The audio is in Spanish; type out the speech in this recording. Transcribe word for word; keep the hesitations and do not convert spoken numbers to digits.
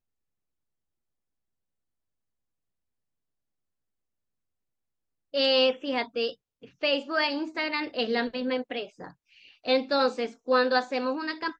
Eh, fíjate, Facebook e Instagram es la misma empresa. Entonces, cuando hacemos una, cam-